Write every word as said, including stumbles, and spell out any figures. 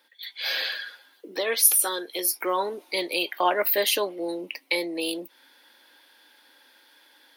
Their son is grown in an artificial womb and named